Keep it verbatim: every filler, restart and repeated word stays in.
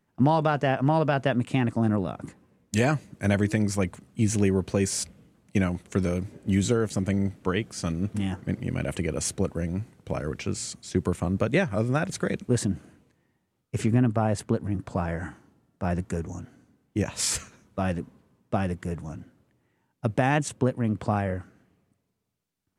I'm all about that. I'm all about that mechanical interlock. Yeah, and everything's like easily replaced, you know, for the user if something breaks. And yeah. I mean, you might have to get a split ring plier, which is super fun. But yeah, other than that, it's great. Listen, if you're going to buy a split ring plier, buy the good one. Yes. Buy the buy the good one. A bad split ring plier